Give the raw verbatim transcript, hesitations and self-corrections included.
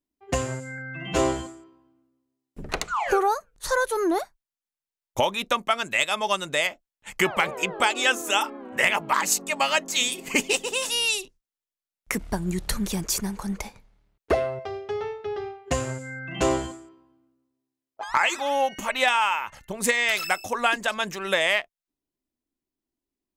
어라? 사라졌네? 거기 있던 빵은 내가 먹었는데 그 빵 네 빵이었어. 내가 맛있게 먹었지. 그 빵 유통기한 지난 건데. 아이고 파리야, 동생 나 콜라 한 잔만 줄래?